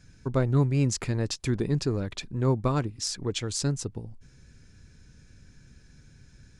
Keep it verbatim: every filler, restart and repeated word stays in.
For by no means can it through the intellect know bodies which are sensible.